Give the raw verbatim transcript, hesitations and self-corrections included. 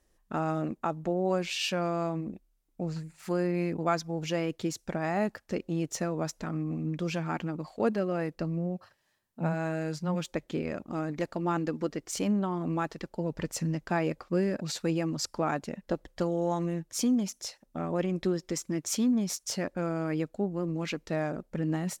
або ж ви, у вас був вже якийсь проект, і це у вас там дуже гарно виходило, і тому, знову ж таки, для команди буде цінно мати такого працівника, як ви, у своєму складі. Тобто цінність, орієнтуйтесь на цінність, яку ви можете принести